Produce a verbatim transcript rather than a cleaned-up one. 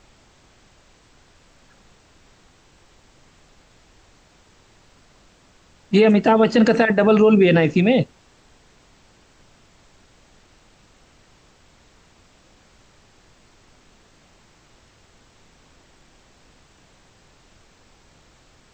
ये अमिताभ बच्चन का शायद डबल रोल भी है ना इसी में।